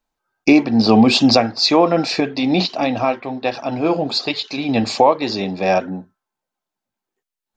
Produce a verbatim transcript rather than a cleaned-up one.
Ebenso müssen Sanktionen für die Nichteinhaltung der Anhörungsrichtlinien vorgesehen werden.